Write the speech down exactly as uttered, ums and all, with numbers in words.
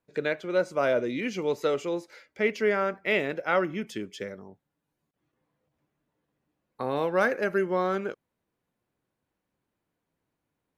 Connect with us via the usual socials, Patreon, and our YouTube channel. All right, everyone.